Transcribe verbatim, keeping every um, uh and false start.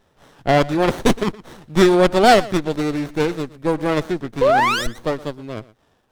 Uh, do you want to do what the live people do these days? Is go join a super team and, and start something there.